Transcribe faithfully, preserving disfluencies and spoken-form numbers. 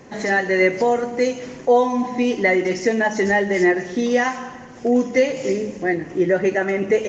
Nacional de Deporte, ONFI, la Dirección Nacional de Energía, U T E y, bueno, y lógicamente